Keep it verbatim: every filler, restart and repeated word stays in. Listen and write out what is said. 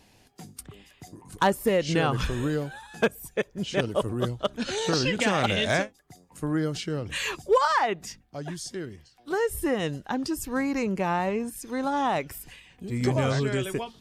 I said Shirley, no. For real? I said no. Shirley, for real? Shirley, you trying to act? For real, Shirley? What? Are you serious? Listen, I'm just reading, guys. Relax. Do you Go know on, who Shirley, this is? What?